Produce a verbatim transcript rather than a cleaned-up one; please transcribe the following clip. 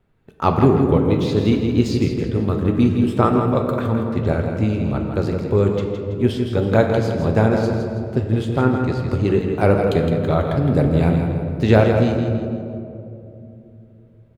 ابرو گۄڈنِچ صدی عیسوی پٮ۪ٹھٕ مغربی ہندوستانُک اکھ اہم تجارتی مرکزٕک پٲٹھۍ، یُس گنگا کِس مٲدانس تہٕ ہندوستان کِس بحیرہ عرب کٮ۪ن گھاٹھن درمیان تجارتی